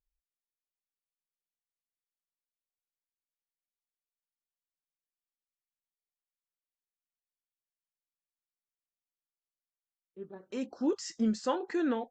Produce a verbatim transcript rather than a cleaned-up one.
Eh ben, écoute, il me semble que non.